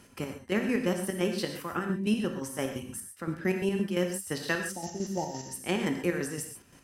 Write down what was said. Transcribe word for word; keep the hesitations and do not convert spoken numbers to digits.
Okay, they're your destination for unbeatable savings, from premium gifts to show-stopping sellers and irresistible